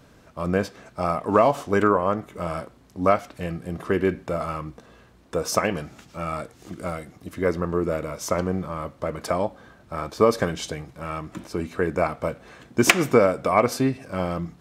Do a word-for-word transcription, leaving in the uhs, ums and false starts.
on this. Uh, Ralph later on uh, left and, and created the, um, the Simon. Uh, uh, if you guys remember that uh, Simon uh, by Mattel. Uh, so that's kind of interesting. Um, so he created that. But this is the, the Odyssey. Um,